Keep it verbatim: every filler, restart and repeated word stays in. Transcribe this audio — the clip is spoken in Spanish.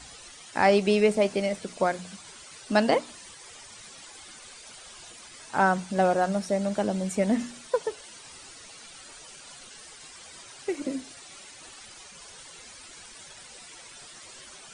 Ahí vives, ahí tienes tu cuarto. ¿Mande? Ah, la verdad no sé, nunca lo mencionas.